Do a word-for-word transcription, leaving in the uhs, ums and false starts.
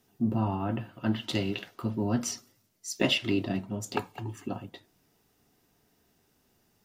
Bard undertailed coverts, specially diagnostic in flight.